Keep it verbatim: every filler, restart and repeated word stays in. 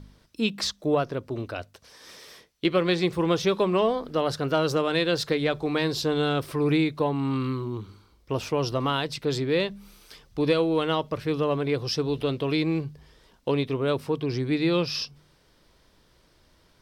ics quatre punt cat. I per més informació, com no, de les cantades d'havaneres que ja comencen a florir com les flors de maig, quasi bé, podeu anar al perfil de la Maria José Bulto Antolín, on hi trobareu fotos i vídeos